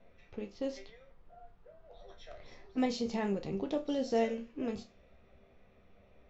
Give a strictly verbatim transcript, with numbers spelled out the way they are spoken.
Polizist. Manche Tagen wird ein guter Polizist sein, manche